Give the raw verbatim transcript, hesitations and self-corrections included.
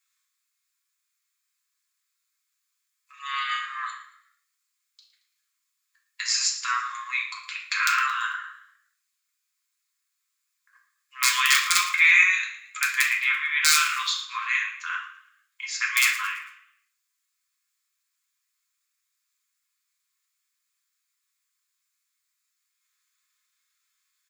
Esa está muy complicada. No, yo creo que preferiría vivir hasta los cuarenta y ser millonario.